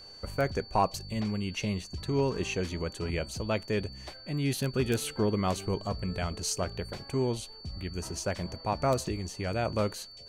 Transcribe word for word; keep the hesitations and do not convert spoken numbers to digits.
effect. It pops in when you change the tool. It shows you what tool you have selected, and you simply just scroll the mouse wheel up and down to select different tools. We'll give this a second to pop out so you can see how that looks.